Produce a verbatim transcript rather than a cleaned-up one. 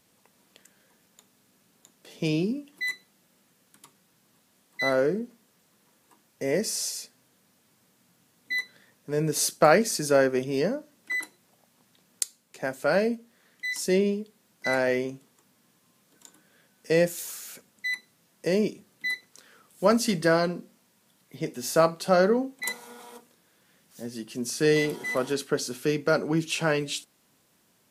P O S, and then the space is over here, cafe, C A F E. Once you're done, hit the subtotal. As you can see, if I just press the feed button, we've changed